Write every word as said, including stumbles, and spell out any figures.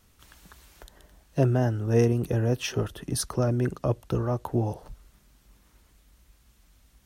A man wearing a red shirt is climbing up the rock wall.